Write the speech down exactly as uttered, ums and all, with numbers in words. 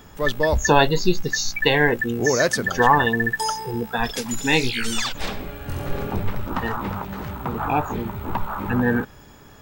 Fuzzball. So I just used to stare at these Ooh, that's a nice drawings one. in the back of these magazines. Yeah, really awesome. And then